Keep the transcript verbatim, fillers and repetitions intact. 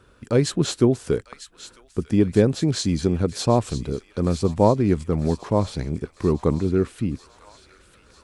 The ice was still thick, but the advancing season had softened it, and as a body of them were crossing, it broke under their feet.